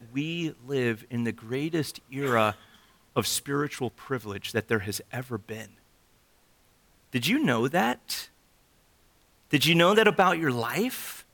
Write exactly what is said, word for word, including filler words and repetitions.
we live in the greatest era of spiritual privilege that there has ever been. Did you know that? Did you know that about your life?